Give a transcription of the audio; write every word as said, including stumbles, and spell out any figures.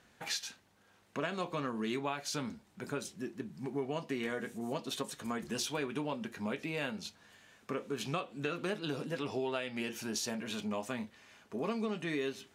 waxed, but I'm not going to re-wax them because the, the, we want the air, to, we want the stuff to come out this way. We don't want it to come out the ends. But there's not the little, little hole I made for the centres is nothing. But what I'm going to do is